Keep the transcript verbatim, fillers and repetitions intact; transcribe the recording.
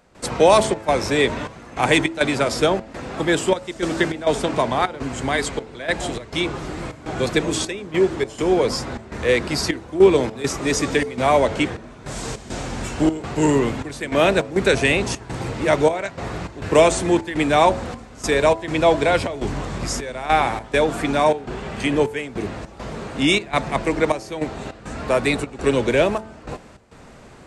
Posso fazer a revitalização. Começou aqui pelo Terminal Santo Amaro, um dos mais complexos aqui. Nós temos cem mil pessoas é, que circulam nesse, nesse terminal aqui por, por, por semana, muita gente. E agora o próximo terminal será o Terminal Grajaú, que será até o final de novembro. E a, a programação está dentro do cronograma.